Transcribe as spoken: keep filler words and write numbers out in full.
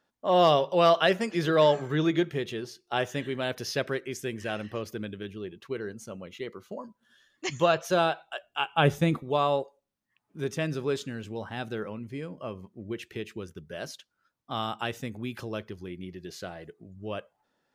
Oh, well, I think these are all really good pitches. I think we might have to separate these things out and post them individually to Twitter in some way, shape, or form. But uh, I, I think while the tens of listeners will have their own view of which pitch was the best, uh, I think we collectively need to decide what